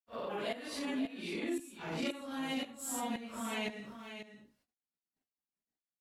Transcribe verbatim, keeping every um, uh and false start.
whatever term you use, ideal client, solving client, client,